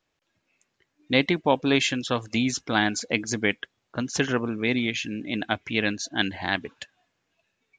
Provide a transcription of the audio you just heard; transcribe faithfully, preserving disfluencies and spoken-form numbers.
Native populations of these plants exhibit considerable variation in appearance and habit.